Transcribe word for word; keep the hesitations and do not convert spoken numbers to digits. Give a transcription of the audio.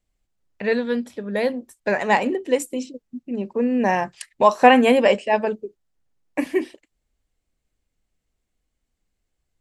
relevant لولاد، مع ان بلاي ستيشن ممكن يكون آه، مؤخرا يعني بقت لعبة لكل.